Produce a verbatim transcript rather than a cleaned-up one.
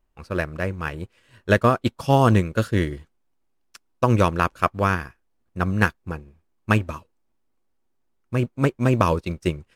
ของ Slam ได้ไหมแล้วก็อีกข้อหนึ่งก็คือต้องยอมรับครับว่าน้ำหนักมันไม่เบาไม่ไม่ไม่เบาจริง